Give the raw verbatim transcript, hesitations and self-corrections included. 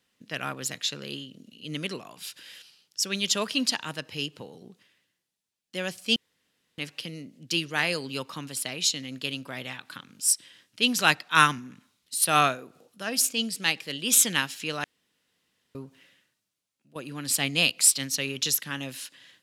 that I was actually in the middle of. So when you're talking to other people, there are things that can derail your conversation and getting great outcomes. Things like um, so, those things make the listener feel like what you want to say next. And so you're just kind of